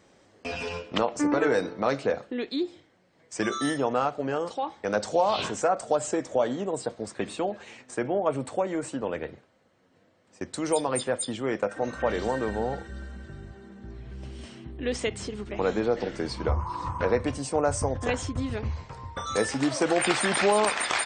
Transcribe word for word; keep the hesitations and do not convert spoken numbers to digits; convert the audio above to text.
Non, c'est pas le N. Marie-Claire. Le I. C'est le I, il y en a combien? Trois. Il y en a trois, c'est ça, trois C, trois I dans circonscription. C'est bon, on rajoute trois I aussi dans la grille. C'est toujours Marie-Claire qui joue, elle est à trente-trois, elle est loin devant. Le sept, s'il vous plaît. On l'a déjà tenté celui-là. Répétition lassante. Récidive. Récidive, c'est bon, plus huit points.